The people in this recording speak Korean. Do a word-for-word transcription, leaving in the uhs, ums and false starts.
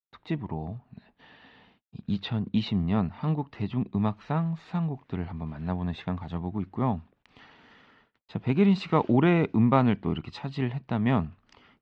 특집으로 이천이십 년 한국 대중음악상 수상곡들을 한번 만나보는 시간 가져보고 있고요. 자, 백예린 씨가 올해 음반을 또 이렇게 차지를 했다면